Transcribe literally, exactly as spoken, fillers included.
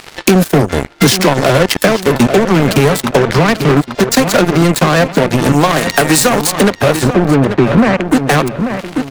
Informal. The strong urge felt at the ordering kiosk or drive-through that takes over the entire body and mind and results in a person ordering a Big Mac without